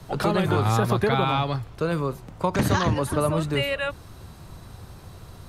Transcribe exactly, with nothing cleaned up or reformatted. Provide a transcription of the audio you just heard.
Eu tô calma nervoso. Aí, você é solteiro, calma. Tô nervoso. Qual que é o seu nome, moço? Pelo amor de Deus.